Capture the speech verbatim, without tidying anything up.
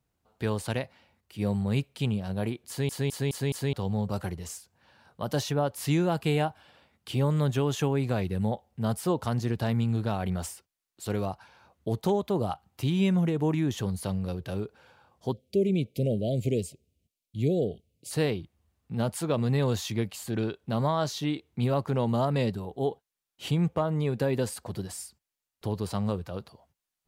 表され、気温も一気に上がり、ついついついついついと思うばかりです。私は梅雨明けや気温の上昇以外でも夏を感じるタイミングがあります。それは弟が ティーエム レボリューションさんが歌うホットリミットのワンフレーズ、ようせい、夏が胸を刺激する生足魅惑のマーメイドを頻繁に歌い出すことです。弟さんが歌うと。